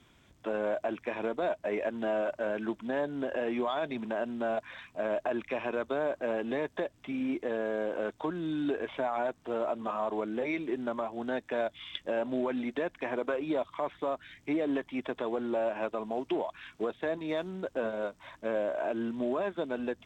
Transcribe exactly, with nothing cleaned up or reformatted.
الكهرباء، أي أن لبنان يعاني من أن الكهرباء لا تأتي كل ساعات النهار والليل، إنما هناك مولدات كهربائية خاصة هي التي تتولى هذا الموضوع. وثانيا الموازنة التي